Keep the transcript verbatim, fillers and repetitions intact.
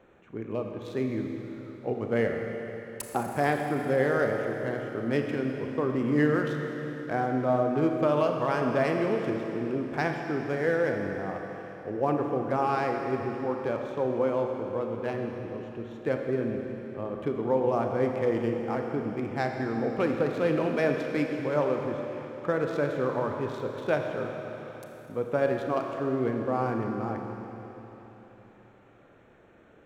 We'd love to see you over there. I pastored there, as your pastor mentioned, for thirty years, and a new fella, Brian Daniels, is the new pastor there, and uh, a wonderful guy. It has worked out so well for Brother Daniels to step in uh, to the role I vacated. I couldn't be happier. More pleased. They say no man speaks well of his predecessor or his successor, but that is not true in Brian and my